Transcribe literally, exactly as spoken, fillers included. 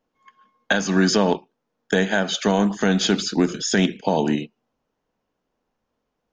As a result, they have strong friendships with Saint Pauli.